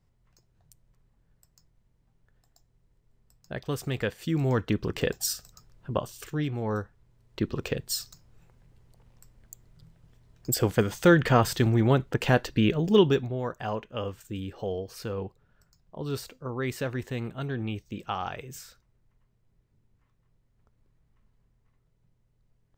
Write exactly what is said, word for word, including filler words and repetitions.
In fact, let's make a few more duplicates. How about three more duplicates? And so for the third costume, we want the cat to be a little bit more out of the hole, so I'll just erase everything underneath the eyes.